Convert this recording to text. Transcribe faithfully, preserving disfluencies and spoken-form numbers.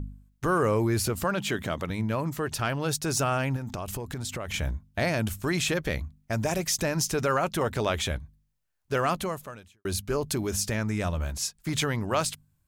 Burrow is a furniture company known for timeless design and thoughtful construction, and free shipping, and that extends to their outdoor collection. Their outdoor furniture is built to withstand the elements, featuring rust